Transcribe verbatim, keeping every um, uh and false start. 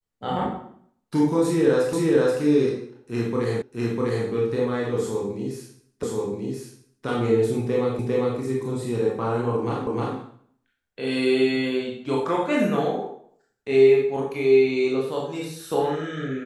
Ajá. ¿Tú consideras, consideras que, eh, por ejemplo, eh, por ejemplo, el tema de los ovnis, los ovnis, también es un tema, un tema que se considere paranormal, normal? Eh, yo creo que no, eh, porque los ovnis son